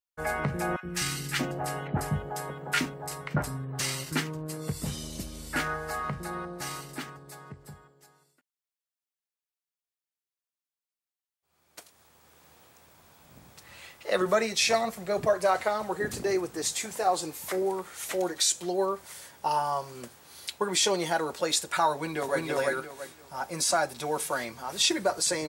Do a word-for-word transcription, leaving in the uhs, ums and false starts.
Hey everybody, it's Sean from Go Park dot com. We're here today with this two thousand four Ford Explorer. Um, we're going to be showing you how to replace the power window regulator uh, inside the door frame. Uh, this should be about the same